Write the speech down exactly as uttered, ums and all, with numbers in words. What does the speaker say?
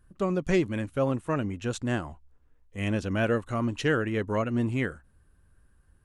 on the pavement and fell in front of me just now, and as a matter of common charity I brought him in here.